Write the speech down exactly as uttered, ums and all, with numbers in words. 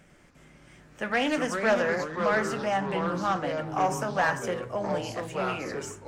The reign of his brother, Marzaban bin Muhammad, also lasted only a few years.